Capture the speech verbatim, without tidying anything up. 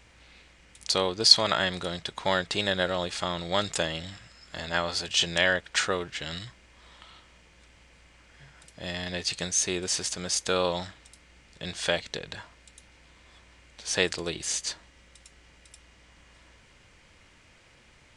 So this one I'm going to quarantine, and it only found one thing, and that was a generic Trojan. And as you can see, the system is still infected, to say the least.